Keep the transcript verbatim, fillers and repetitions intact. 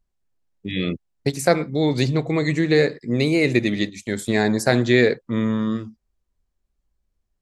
Hmm. Peki sen bu zihin okuma gücüyle neyi elde edebileceğini düşünüyorsun? Yani sence hmm,